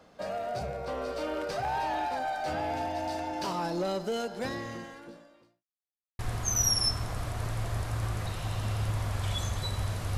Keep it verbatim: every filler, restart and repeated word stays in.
I love the ground.